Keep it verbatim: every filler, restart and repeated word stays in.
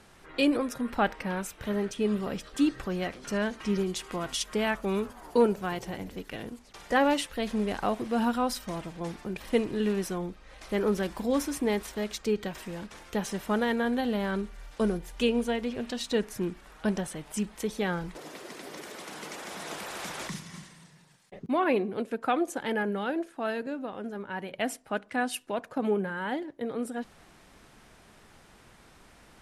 In unserem Podcast präsentieren wir euch die Projekte, die den Sport stärken und weiterentwickeln. Dabei sprechen wir auch über Herausforderungen und finden Lösungen, denn unser großes Netzwerk steht dafür, dass wir voneinander lernen und uns gegenseitig unterstützen, und das seit siebzig Jahren. Moin und willkommen zu einer neuen Folge bei unserem A D S-Podcast Sport Kommunal in unserer